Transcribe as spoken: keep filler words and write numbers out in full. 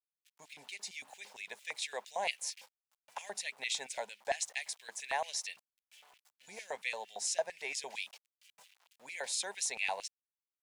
who can get to you quickly to fix your appliance. Our technicians are the best experts in Alliston. We are available seven days a week. We are servicing Alliston.